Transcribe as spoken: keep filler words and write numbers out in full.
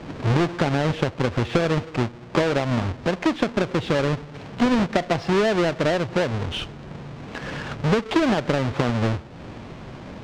buscan a esos profesores que cobran más, porque esos profesores tienen capacidad de atraer fondos. ¿De quién atraen fondos?